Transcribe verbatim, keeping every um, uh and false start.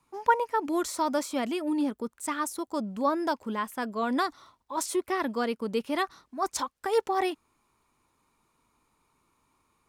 कम्पनीका बोर्ड सदस्यहरूले उनीहरूको चासोको द्वन्द्व खुलासा गर्न अस्वीकार गरेको देखेर म छक्कै परेँ।